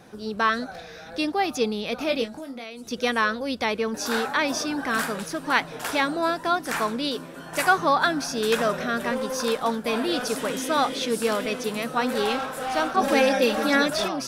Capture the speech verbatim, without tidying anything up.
疑望。经过一年的体能训练，一家人为台中市爱心家园出发，行满九十公里。十九号暗时，落脚嘉义市王殿里一会所，受到热情的欢迎。全国会弟兄唱。